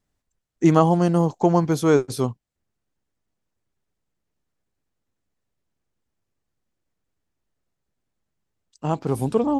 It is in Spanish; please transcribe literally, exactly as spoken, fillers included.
Y más o menos, ¿cómo empezó eso? Ah, pero fue un tornado